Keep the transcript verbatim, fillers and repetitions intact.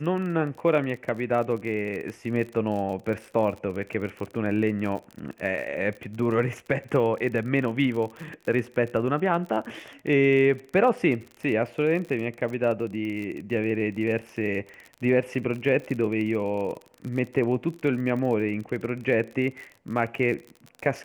Non ancora mi è capitato che si mettono per storto, perché per fortuna il legno è, è più duro rispetto ed è meno vivo rispetto ad una pianta. E, però sì, sì, assolutamente mi è capitato di, di avere diverse, diversi progetti dove io mettevo tutto il mio amore in quei progetti, ma che